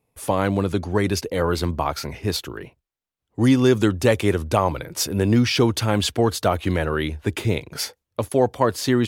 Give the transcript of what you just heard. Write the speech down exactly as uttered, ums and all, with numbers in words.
Find one of the greatest eras in boxing history. Relive their decade of dominance in the new Showtime sports documentary, The Kings, a four-part series